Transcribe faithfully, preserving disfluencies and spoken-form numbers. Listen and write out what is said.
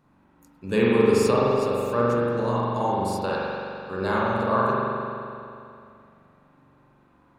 They were the sons of Frederick Law Olmsted, renowned architect.